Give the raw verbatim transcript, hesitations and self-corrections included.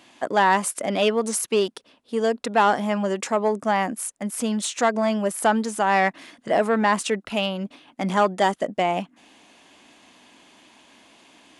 At last, unable to speak, he looked about him with a troubled glance, and seemed struggling with some desire that overmastered pain and held death at bay.